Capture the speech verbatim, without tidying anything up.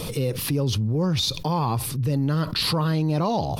it feels worse off than not trying at all.